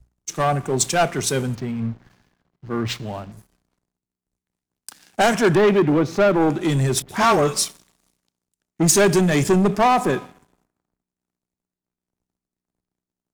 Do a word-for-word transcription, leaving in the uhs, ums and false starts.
Chronicles chapter seventeen, verse one. After David was settled in his palace, he said to Nathan the prophet,